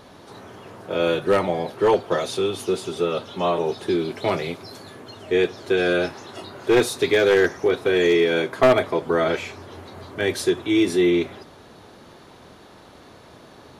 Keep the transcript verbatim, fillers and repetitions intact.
uh, Dremel drill presses. This is a Model two twenty. It uh, this together with a uh, conical brush makes it easy